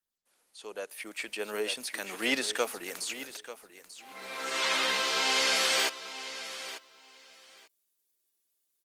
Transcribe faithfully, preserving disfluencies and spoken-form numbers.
so that future generations can rediscover the instrument.